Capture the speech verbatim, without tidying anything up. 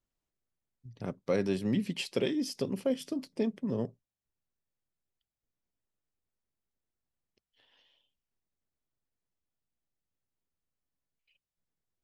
Rapaz, dois mil e vinte e três, então não faz tanto tempo, não.